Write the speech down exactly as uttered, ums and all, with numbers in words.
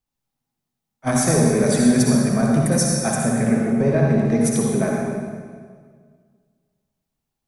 Hace operaciones matemáticas hasta que recupera el texto plano.